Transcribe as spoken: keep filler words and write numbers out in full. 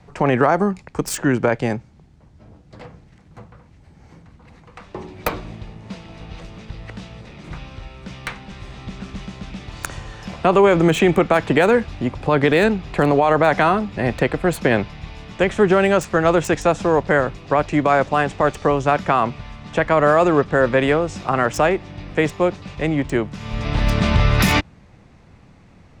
twenty driver, put the screws back in. Now that we have the machine put back together, you can plug it in, turn the water back on, and take it for a spin. Thanks for joining us for another successful repair brought to you by Appliance Parts Pros dot com. Check out our other repair videos on our site, Facebook, and YouTube.